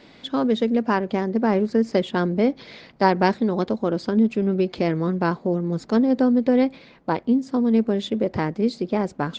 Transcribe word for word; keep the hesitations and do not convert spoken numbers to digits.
ها به شکل پراکنده برای روز سه‌شنبه در برخی نقاط خراسان جنوبی، کرمان و هرمزگان ادامه داره و این سامانه بارشی به تدریج دیگه از بخش